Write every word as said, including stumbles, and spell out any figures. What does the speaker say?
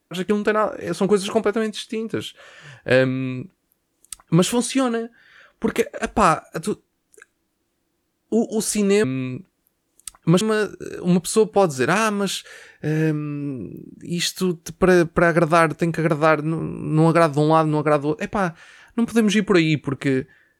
aquilo não tem nada, são coisas completamente distintas. Um, mas funciona. Porque, epá, tu, o, o cinema... Mas uma, uma pessoa pode dizer, ah, mas um, isto para, para agradar tem que agradar, não, não agrada de um lado, não agrada do outro. Epá, não podemos ir por aí, porque